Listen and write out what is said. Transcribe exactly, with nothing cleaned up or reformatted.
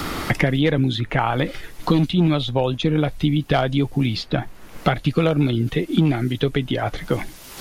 La carriera musicale continua a svolgere l'attività di oculista, particolarmente in ambito pediatrico.